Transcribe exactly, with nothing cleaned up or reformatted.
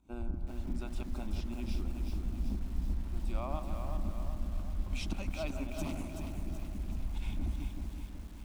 Äh, ich habe gesagt, ich habe keine Schnellschuhe. Ja, ja, ja. Steigeisen.